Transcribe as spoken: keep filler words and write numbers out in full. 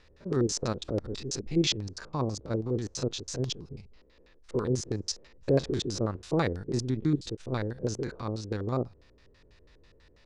However, such a participation is caused by what is such essentially. For instance, that which is on fire is reduced to fire as the cause thereof.